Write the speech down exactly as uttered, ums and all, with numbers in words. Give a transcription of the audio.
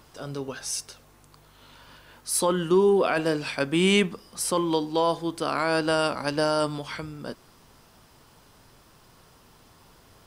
and the west. Sallu ala al-Habib, sallallahu ta'ala ala Muhammad.